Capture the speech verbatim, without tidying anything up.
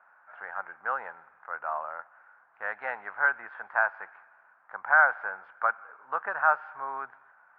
three hundred million for a dollar. Okay, again, you've heard these fantastic comparisons, but look at how smooth